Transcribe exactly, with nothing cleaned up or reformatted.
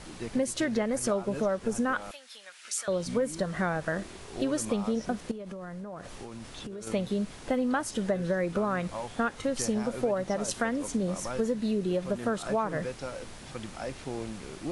Mister Dennis Oglethorpe was not thinking of Priscilla's wisdom, however. He was thinking of Theodora North. He was thinking that he must have been very blind not to have seen before that his friend's niece was a beauty of the first water.